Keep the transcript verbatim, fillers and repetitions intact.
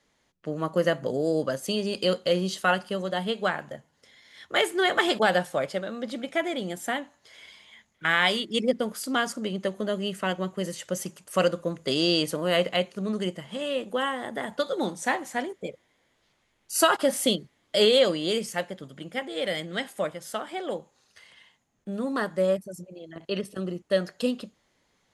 por uma coisa boba, assim, a gen- eu- a gente fala que eu vou dar reguada. Mas não é uma reguada forte, é uma de brincadeirinha, sabe? Aí eles já estão acostumados comigo. Então, quando alguém fala alguma coisa, tipo assim, que fora do contexto, aí, aí todo mundo grita, reguada, todo mundo, sabe? Sala inteira. Só que assim, eu e eles sabem que é tudo brincadeira, né? Não é forte, é só hello. Numa dessas, menina, eles estão gritando, quem que